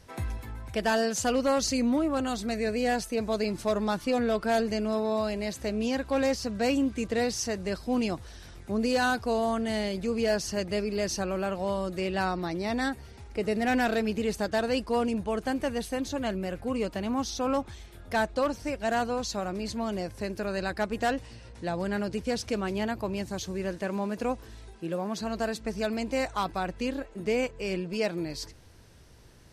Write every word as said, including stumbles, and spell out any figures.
¿Qué tal? Saludos y muy buenos mediodías. Tiempo de información local de nuevo en este miércoles veintitrés de junio. Un día con eh, lluvias débiles a lo largo de la mañana que tendrán a remitir esta tarde y con importante descenso en el mercurio. Tenemos solo catorce grados ahora mismo en el centro de la capital. La buena noticia es que mañana comienza a subir el termómetro y lo vamos a notar especialmente a partir del viernes.